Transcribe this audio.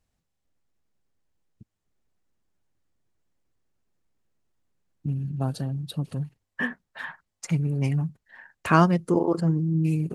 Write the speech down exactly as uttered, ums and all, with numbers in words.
음, 맞아요. 저도 재밌네요. 다음에 또 저희